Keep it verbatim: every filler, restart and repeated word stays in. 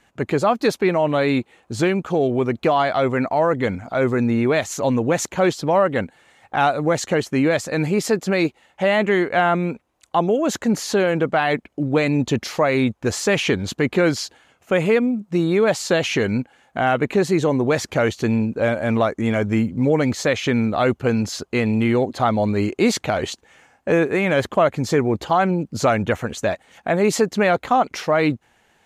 because I've just been on a Zoom call with a guy over in Oregon, over in the U S, on the west coast of Oregon, uh, west coast of the U S. And he said to me, hey, Andrew, um, I'm always concerned about when to trade the sessions, because for him, the U S session, uh, because he's on the West Coast and, uh, and like, you know, the morning session opens in New York time on the East Coast, uh, you know, it's quite a considerable time zone difference there. And he said to me, I can't trade